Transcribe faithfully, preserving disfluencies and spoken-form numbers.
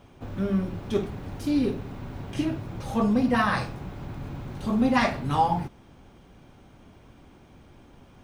จุดที่คิดทนไม่ได้ทนไม่ได้กับน้อง